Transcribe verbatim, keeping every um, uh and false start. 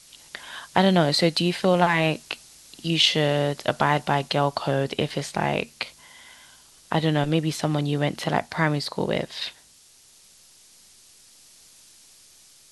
I don't know. So do you feel like you should abide by girl code if it's like, I don't know, maybe someone you went to like primary school with?